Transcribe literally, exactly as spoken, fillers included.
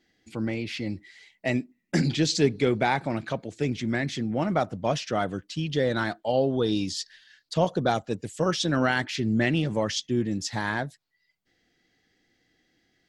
information. And just to go back on a couple things you mentioned, one about the bus driver, T J and I always talk about that the first interaction many of our students have